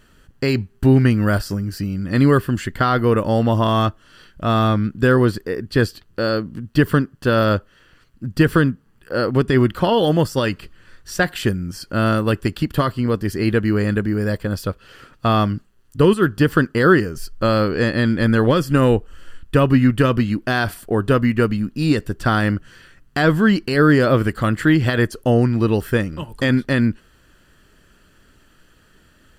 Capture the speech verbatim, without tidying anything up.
a booming wrestling scene. Anywhere from Chicago to Omaha, um, there was just uh, different, uh, different uh, what they would call almost like sections. Uh, like they keep talking about this A W A, N W A, that kind of stuff. Um, those are different areas, uh, and and there was no W W F or W W E at the time. Every area of the country had its own little thing. Oh, and and